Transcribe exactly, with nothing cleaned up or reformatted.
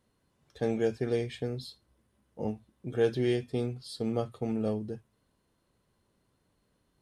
Congratulations on graduating summa cum laude.